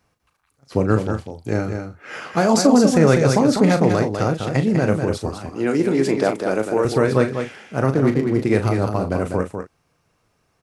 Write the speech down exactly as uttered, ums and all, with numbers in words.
That's wonderful. wonderful. Yeah. yeah. I also, I also want to say, like, as long as we have a light touch, touch any metaphor is fine. You know, even using depth metaphors, right? Like, I don't think we need to get hung up on metaphor.